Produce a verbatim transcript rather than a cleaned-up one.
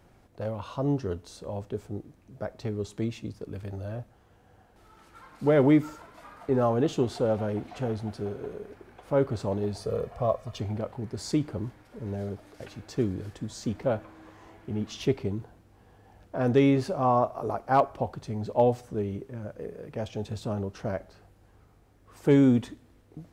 There are hundreds of different bacterial species that live in there. Where we've, in our initial survey, chosen to focus on is a part of the chicken gut called the cecum, and there are actually two, there are two ceca in each chicken. And these are like outpocketings of the uh, gastrointestinal tract. Food